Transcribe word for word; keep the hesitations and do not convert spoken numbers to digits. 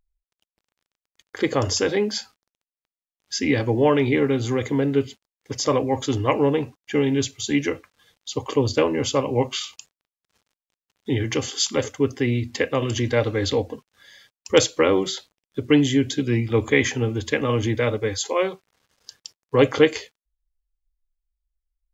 Click on Settings. See, you have a warning here that is recommended that SolidWorks is not running during this procedure. So close down your SolidWorks and you're just left with the technology database open. Press Browse. It brings you to the location of the technology database file. Right click